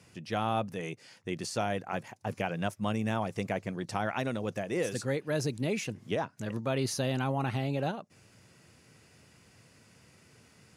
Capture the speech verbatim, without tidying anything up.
a job. They they decide, I've I've got enough money now. I think I can retire. I don't know what that is. It's the Great Resignation. Yeah. Everybody's saying, I want to hang it up.